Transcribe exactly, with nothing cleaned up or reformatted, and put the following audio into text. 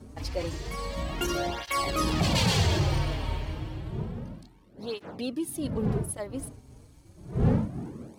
करेंगे। ये BBC Urdu service